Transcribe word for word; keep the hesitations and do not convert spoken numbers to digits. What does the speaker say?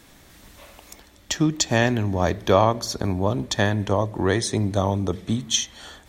Two tan and white dogs and one tan dog racing down the beach